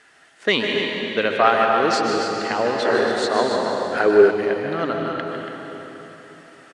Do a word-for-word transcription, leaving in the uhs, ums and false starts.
Think that if I had listened to Callous Old Solomon, I would have had none of it.